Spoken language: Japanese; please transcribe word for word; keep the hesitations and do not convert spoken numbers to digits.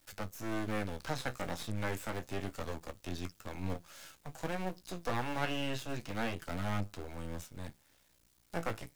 ふたつめの他者から信頼されているかどうかっていう実感も、まあ、これもちょっとあんまり正直ないかなと思いますね。なんか結